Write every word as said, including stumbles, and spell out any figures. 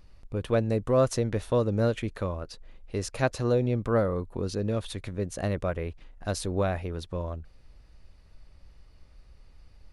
But when they brought him before the military court, his Catalonian brogue was enough to convince anybody as to where he was born.